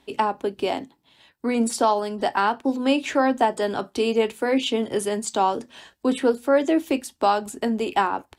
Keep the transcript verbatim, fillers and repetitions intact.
the app again. Reinstalling the app will make sure that an updated version is installed, which will further fix bugs in the app.